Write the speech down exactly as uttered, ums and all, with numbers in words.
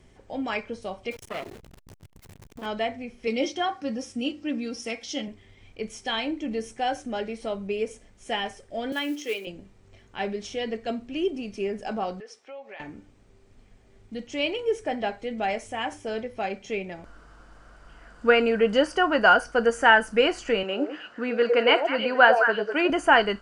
or Microsoft Excel. Now that we finished up with the sneak preview section, it's time to discuss Multisoft Base S A S online training. I will share the complete details about this program. The training is conducted by a S A S certified trainer. When you register with us for the S A S Base training, we will connect with you as per the pre-decided